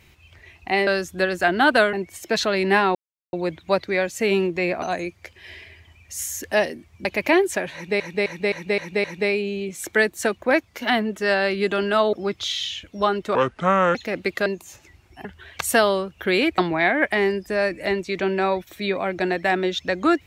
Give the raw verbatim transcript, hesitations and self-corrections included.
And there is another, and especially now with what we are seeing, they are like uh, like a cancer. They they, they they they they spread so quick, and uh, you don't know which one to attack because cell create somewhere, and uh, and you don't know if you are gonna damage the good